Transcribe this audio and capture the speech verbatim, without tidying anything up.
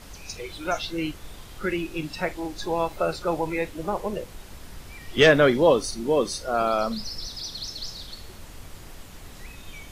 It was actually pretty integral to our first goal when we opened them up, wasn't it? Yeah, no, he was. He was. Um,